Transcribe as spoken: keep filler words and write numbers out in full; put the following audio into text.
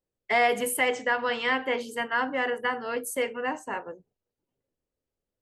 É de sete da manhã até as dezenove horas da noite, segunda a sábado.